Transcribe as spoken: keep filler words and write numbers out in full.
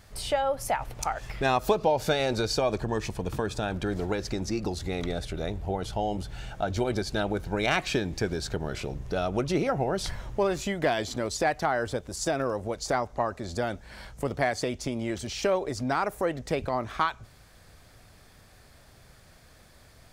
show, South Park. Now, football fans uh, saw the commercial for the first time during the Redskins-Eagles game yesterday. Horace Holmes uh, joins us now with reaction to this commercial. Uh, what did you hear, Horace? Well, as you guys know, satire is at the center of what South Park has done for the past eighteen years. The show is not afraid to take on hot